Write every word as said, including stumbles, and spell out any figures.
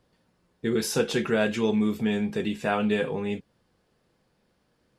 It was such a gradual movement that he found it only